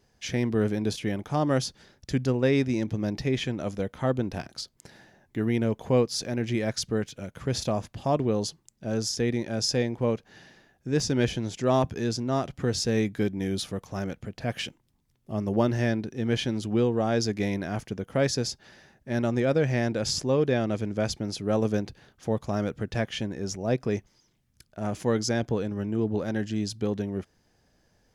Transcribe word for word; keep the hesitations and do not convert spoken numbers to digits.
Chamber of Industry and Commerce to delay the implementation of their carbon tax. Guarino quotes energy expert uh, Christoph Podwils as, stating, as saying, quote, "This emissions drop is not per se good news for climate protection. On the one hand, emissions will rise again after the crisis, and on the other hand, a slowdown of investments relevant for climate protection is likely, uh, for example, in renewable energies, building re-